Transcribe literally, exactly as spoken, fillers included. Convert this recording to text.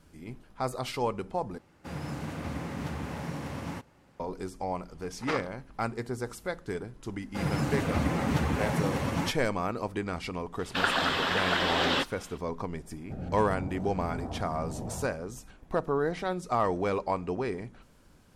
has assured the public is on this year, and it is expected to be even bigger. Better chairman of the National Christmas and Dining Festival Committee, Orandi Bomani Charles, says preparations are well underway